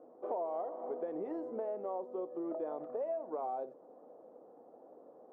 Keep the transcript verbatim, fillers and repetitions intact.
But then his men also threw down their rods